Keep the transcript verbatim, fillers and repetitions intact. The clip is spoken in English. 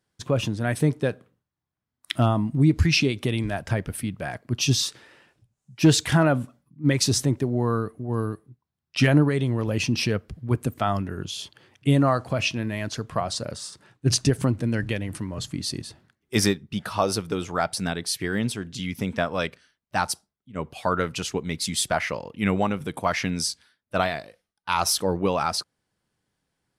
questions. And I think that um, we appreciate getting that type of feedback, which just just kind of makes us think that we're we're generating relationship with the founders in our question and answer process that's different than they're getting from most V Cs. Is it because of those reps and that experience, or do you think that like that's, you know, part of just what makes you special? You know, one of the questions that I ask or will ask